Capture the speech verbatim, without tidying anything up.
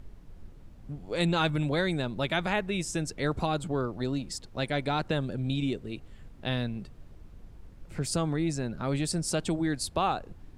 And I've been wearing them. Like, I've had these since AirPods were released. Like, I got them immediately. And for some reason, I was just in such a weird spot